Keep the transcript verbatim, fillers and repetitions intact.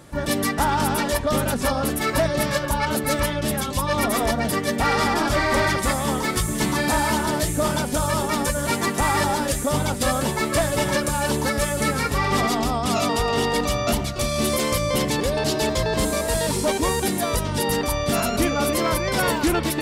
Al corazón te llevaste mi amor. Al corazón, al corazón, al corazón te llevaste mi amor. Eso, cumbia. Arriba, arriba, arriba.